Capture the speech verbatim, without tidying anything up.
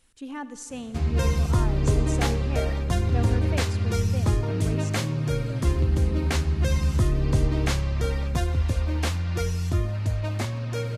She had the same beautiful eyes and sunny hair, though her face was thin and wasted.